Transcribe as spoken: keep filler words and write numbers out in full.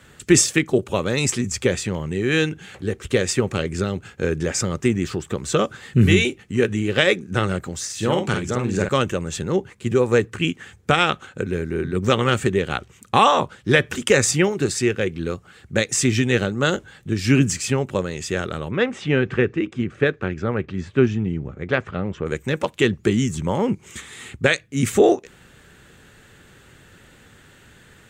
spécifiques aux provinces. L'éducation en est une, l'application, par exemple, euh, de la santé, des choses comme ça. Mm-hmm. Mais il y a des règles dans la Constitution, par, par exemple, les accords internationaux, qui doivent être pris par le, le, le gouvernement fédéral. Or, l'application de ces règles-là, ben, c'est généralement de juridiction provinciale. Alors, même s'il y a un traité qui est fait, par exemple, avec les États-Unis ou avec la France ou avec n'importe quel pays du monde, ben, il faut...